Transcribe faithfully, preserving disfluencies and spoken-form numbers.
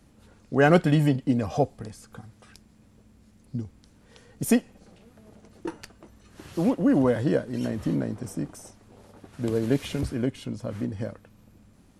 We are not living in a hopeless country. No. You see, we, we were here in nineteen ninety-six. There were elections. Elections have been held.